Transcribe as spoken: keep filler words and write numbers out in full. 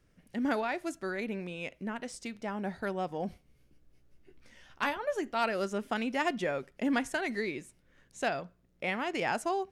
And my wife was berating me not to stoop down to her level. I honestly thought it was a funny dad joke, and my son agrees. So, am I the asshole?